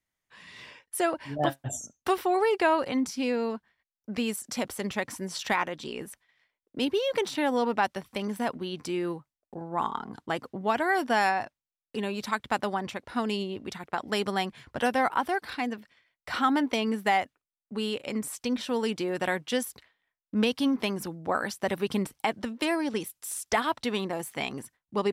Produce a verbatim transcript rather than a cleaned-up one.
So bef- Yes. before we go into these tips and tricks and strategies, maybe you can share a little bit about the things that we do wrong. Like, what are the, you know, you talked about the one-trick pony, we talked about labeling, but are there other kinds of common things that we instinctually do that are just making things worse, that if we can, at the very least, stop doing those things, we'll be